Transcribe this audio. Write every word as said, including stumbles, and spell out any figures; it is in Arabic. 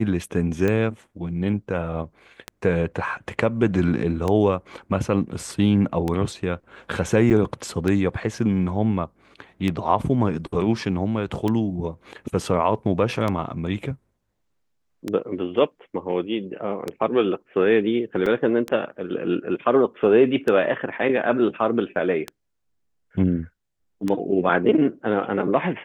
الاستنزاف، وان انت ت- تح- تكبد ال- اللي هو مثلا الصين او روسيا خسائر اقتصادية، بحيث ان هم يضعفوا، ما يقدروش ان هم يدخلوا في صراعات مباشرة مع امريكا. ب- بالظبط. ما هو دي دي- اه الحرب الاقتصاديه دي، خلي بالك ان انت ال- ال- الحرب الاقتصاديه دي بتبقى اخر حاجه قبل الحرب الفعليه. مم. وب- وبعدين انا انا ملاحظ